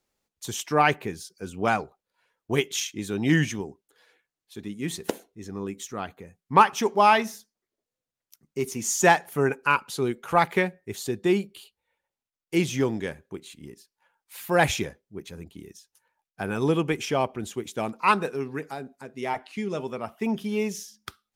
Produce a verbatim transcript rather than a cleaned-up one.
to strikers as well, which is unusual. Sadiq Youssef is an elite striker. Matchup-wise, it is set for an absolute cracker. If Sadiq is younger, which he is, fresher, which I think he is, and a little bit sharper and switched on, and at the, at the I Q level that I think he is,